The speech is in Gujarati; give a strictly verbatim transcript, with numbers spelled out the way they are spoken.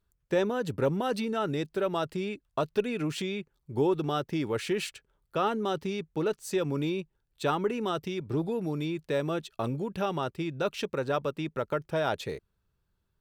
તેમજ બ્રહ્માજીના નેત્રમાંથી અત્રિ ઋષિ, ગોદમાંથી વશિષ્ઠ, કાનમાંથી પુલત્સ્ય મુનિ, ચામડીમાંથી ભૃગુ મુનિ તેમજ અંગુઠામાંથી દક્ષ પ્રજાપતિ પ્રકટ થયા છે.